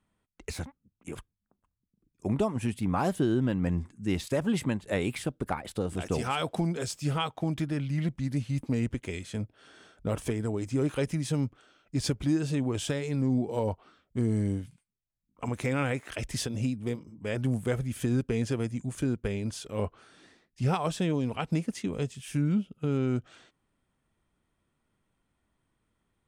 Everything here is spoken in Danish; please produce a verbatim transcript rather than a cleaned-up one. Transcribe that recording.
altså, jo, ungdommen synes, de er meget fede, men, men the establishment er ikke så begejstret for Stones. De har jo kun, altså, de har kun det der lille bitte hit med i bagagen, Not Fade Away. De har jo ikke rigtig ligesom etableret sig i U S A endnu, og øh, amerikanerne er ikke rigtig sådan helt, hvem, hvad er det, hvad er de fede bands, og hvad er de ufede bands, og de har også jo en ret negativ attitude. Øh,